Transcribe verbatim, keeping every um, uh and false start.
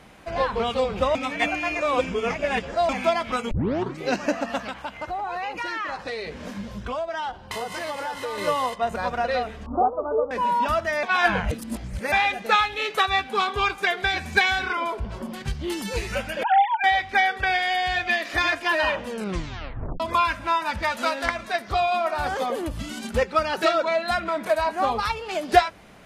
Productor. Productora, productor. Concéntrate. Cobra. José cobrando. Vas a cobrar. Vas tomando decisiones. Ventanita de tu amor se me cerró. Que me dejaste. No más nada que atenderte corazón. De corazón. Tengo el alma en pedazos. No bailen. Ya.